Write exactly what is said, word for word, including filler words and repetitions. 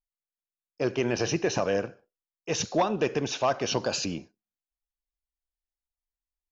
El que necessites saber és quant de temps fa que sóc ací.